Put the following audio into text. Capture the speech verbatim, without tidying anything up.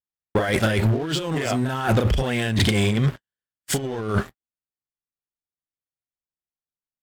right? Like Warzone was yeah. not the planned game for